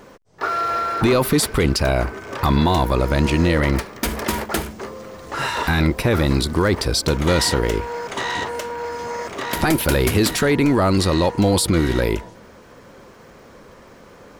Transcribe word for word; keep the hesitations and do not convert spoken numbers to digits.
The office printer, a marvel of engineering, and Kevin's greatest adversary. Thankfully, his trading runs a lot more smoothly.